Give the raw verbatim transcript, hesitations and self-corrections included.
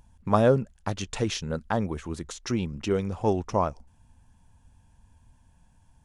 My own agitation and anguish was extreme during the whole trial.